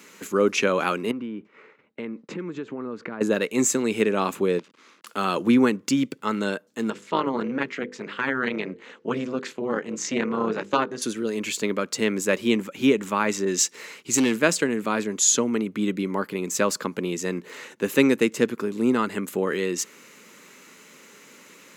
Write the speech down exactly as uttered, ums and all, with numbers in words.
roadshow out in Indy. And Tim was just one of those guys that I instantly hit it off with. Uh, we went deep on the in the funnel and metrics and hiring and what he looks for in C M Os. I thought this was really interesting about Tim is that he inv- he advises. He's an investor and advisor in so many B two B marketing and sales companies, and the thing that they typically lean on him for is